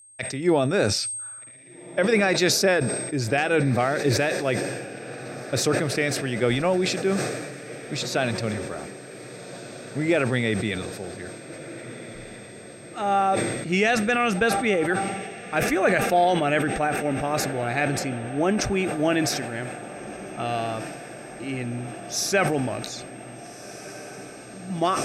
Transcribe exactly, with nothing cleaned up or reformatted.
back to you on this. Everything I just said, is that an environment? Is that like a circumstance where you go, you know what we should do? We should sign Antonio Brown. We got to bring A B into the fold here. Uh, he has been on his best behavior. I feel like I follow him on every platform possible, and I haven't seen one tweet, one Instagram uh, in several months. My,